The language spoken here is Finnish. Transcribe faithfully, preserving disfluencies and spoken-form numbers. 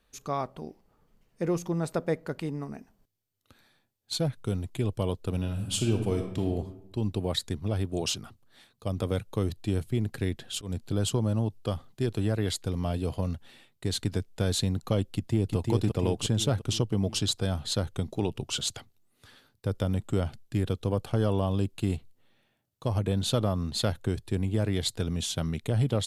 kaatuu. Eduskunnasta Pekka Kinnunen. Sähkön kilpailuttaminen sujuvoituu tuntuvasti lähivuosina. Kantaverkkoyhtiö Fingrid suunnittelee Suomeen uutta tietojärjestelmää, johon keskitettäisiin kaikki tieto kotitalouksien sähkösopimuksista ja sähkön kulutuksesta. Tätä nykyään tiedot ovat hajallaan liki kahdensadan sähköyhtiön järjestelmissä, mikä hidastaa